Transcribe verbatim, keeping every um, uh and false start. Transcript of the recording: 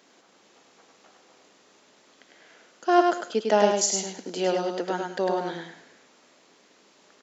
как китайцы делают вонтоны.